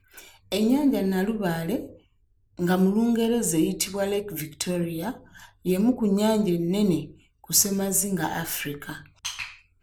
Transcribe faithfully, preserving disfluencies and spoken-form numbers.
Ennyanja Nalubaale nga mu Lungereza eyitibwa Lake Victoria y'emu ku nnyanja ennene ku Ssemazinga Africa.